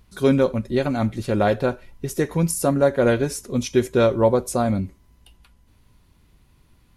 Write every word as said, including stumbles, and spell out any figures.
Gründer und ehrenamtlicher Leiter ist der Kunstsammler, Galerist und Stifter Robert Simon.